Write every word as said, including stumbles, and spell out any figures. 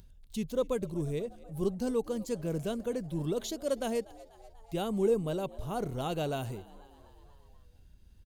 चित्रपटगृहे वृद्ध लोकांच्या गरजांकडे दुर्लक्ष करत आहेत, त्यामुळे मला फार राग आला आहे.